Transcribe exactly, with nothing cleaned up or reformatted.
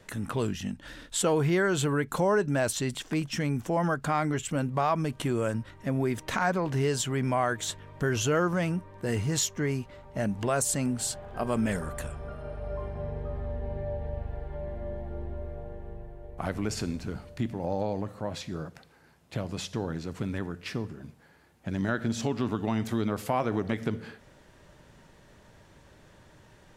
conclusion. So here is a recorded message featuring former Congressman Bob McEwen, and we've titled his remarks, Preserving the History and Blessings of America. I've listened to people all across Europe tell the stories of when they were children and the American soldiers were going through and their father would make them